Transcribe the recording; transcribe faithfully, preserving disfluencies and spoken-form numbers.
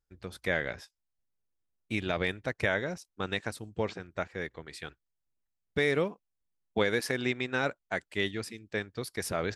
que hagas y la venta que hagas, manejas un porcentaje de comisión. Pero puedes eliminar aquellos intentos que sabes